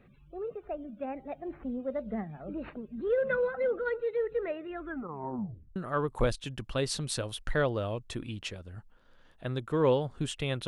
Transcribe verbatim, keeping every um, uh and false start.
You mean to say you daren't let them see you with a girl? Listen, do you know what they were going to do to me the other night? Are requested to place themselves parallel to each other, and the girl who stands